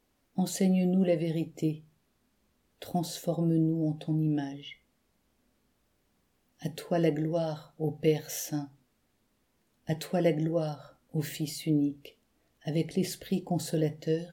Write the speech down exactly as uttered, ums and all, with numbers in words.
enseigne-nous la vérité, transforme-nous en ton image. À toi la gloire, ô Père Saint, à toi la gloire, ô Fils unique, avec l'Esprit consolateur